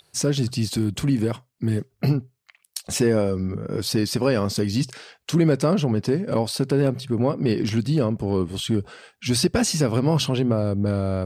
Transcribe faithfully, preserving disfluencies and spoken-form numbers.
Ça, j'utilise tout l'hiver, mais c'est, euh, c'est, c'est vrai, hein, ça existe. Tous les matins, j'en mettais. Alors, cette année, un petit peu moins, mais je le dis, hein, pour, parce que je ne sais pas si ça a vraiment changé ma, ma,